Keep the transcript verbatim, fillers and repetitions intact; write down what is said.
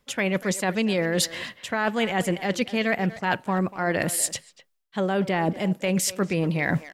trainer for seven years, traveling as an educator and platform artist. Hello, Deb, and thanks for being here.